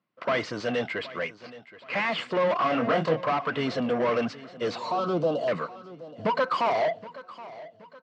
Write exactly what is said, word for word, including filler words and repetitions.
prices and interest rates. Cash flow on rental properties in New Orleans is harder than ever. Book a call